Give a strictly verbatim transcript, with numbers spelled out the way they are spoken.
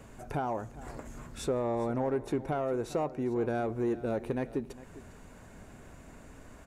power. So in order to power this up, you would have it uh, connected